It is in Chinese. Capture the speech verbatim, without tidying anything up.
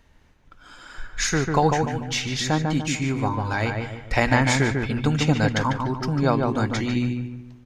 是高雄旗山地区往来台南市屏东县的长途重要路段之一。